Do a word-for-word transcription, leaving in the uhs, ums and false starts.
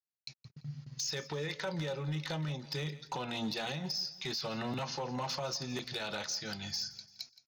Se puede cambiar únicamente con engines, que son una forma fácil de crear acciones.